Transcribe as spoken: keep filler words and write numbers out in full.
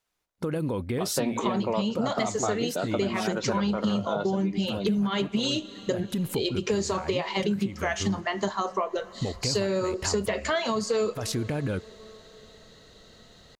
Tôi đang ngồi ghế Chronic pain, not necessarily they have a joint pain or bone pain. It might be the, because of they are having depression or mental health problem. So, so that kind also. Và sự ra đời